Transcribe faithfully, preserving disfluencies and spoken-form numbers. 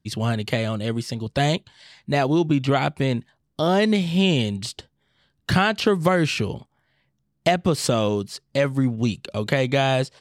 He's one hundred K on every single thing. Now, we'll be dropping unhinged, controversial episodes every week. Okay, guys?